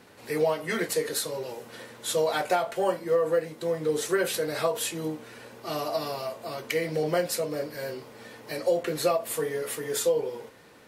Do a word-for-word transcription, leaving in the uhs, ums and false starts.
they want you to take a solo. So at that point, you're already doing those riffs, and it helps you uh, uh, uh, gain momentum and, and and opens up for your for your solo.